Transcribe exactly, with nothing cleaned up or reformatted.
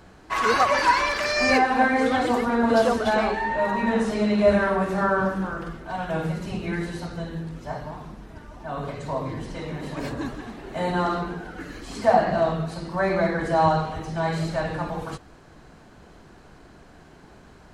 Yeah, very special friend with us tonight. Uh, we've been singing together with her for, I don't know, fifteen years or something. Is that long? No, okay, twelve years, ten years. And um, she's got um, some great records out, and tonight she's got a couple for